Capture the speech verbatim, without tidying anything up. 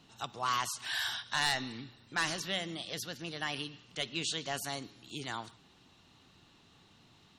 a blast. Um, my husband is with me tonight. He usually doesn't, you know,